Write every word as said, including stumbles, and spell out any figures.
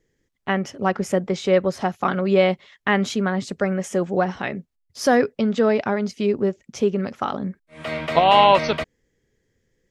And like we said, this year was her final year, and she managed to bring the silverware home. So enjoy our interview with Tegan McFarlane. Oh, so-